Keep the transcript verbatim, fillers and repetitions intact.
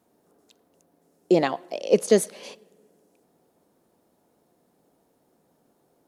you know, it's just,